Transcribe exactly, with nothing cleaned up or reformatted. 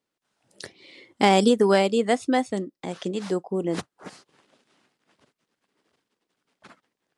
Ɛli d Wali d atmaten, akken i ddukulen.